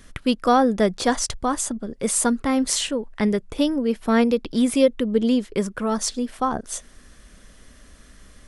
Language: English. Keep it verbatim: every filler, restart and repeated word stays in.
we call the just possible is sometimes true, and the thing we find it easier to believe is grossly false.